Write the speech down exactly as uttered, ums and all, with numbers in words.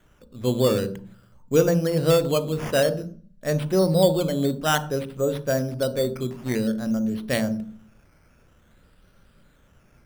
The Word, willingly heard what was said, and still more willingly practiced those things that they could hear and understand.